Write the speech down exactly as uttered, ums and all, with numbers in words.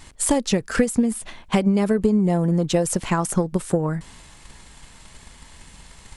Such a Christmas had never been known in the Joseph household before.